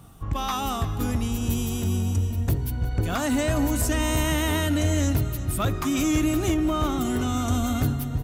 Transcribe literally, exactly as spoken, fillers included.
पापनी कहे हुसैन फकीर निमाना